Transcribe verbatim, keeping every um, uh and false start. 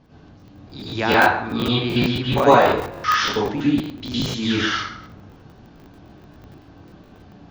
Я не перебиваю, что ты пиздишь.